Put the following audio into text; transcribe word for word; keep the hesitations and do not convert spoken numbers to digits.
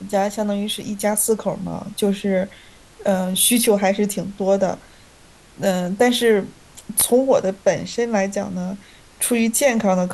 家相当于是一家四口嘛，就是，嗯、需求还是挺多的。嗯、但是从我的本身来讲呢，出于健康的